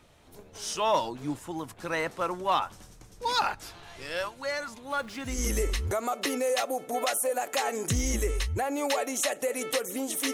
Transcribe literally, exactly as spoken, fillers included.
So, you full of crap or what? What? Uh, where's luxury? Gama bine ya bupuba se la candile. Nani wadisha territoire vinci